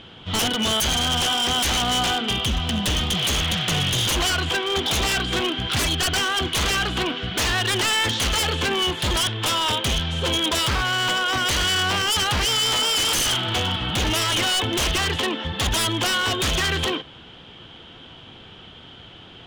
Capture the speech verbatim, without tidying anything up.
арман. Шуларсың, шуларсың, қайтадан тұрарсың, бәріне шыдарсың, сынаққа сынбай. Мұңайып өтерсің, бұтанда өтерсің.